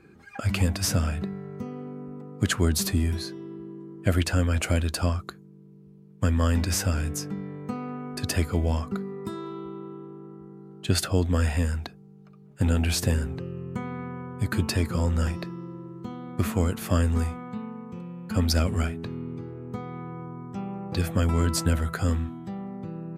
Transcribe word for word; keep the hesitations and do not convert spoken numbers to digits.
I can't decide which words to use. Every time I try to talk, my mind decides to take a walk. Just hold my hand and understand it could take all night before it finally comes out right. And if my words never come,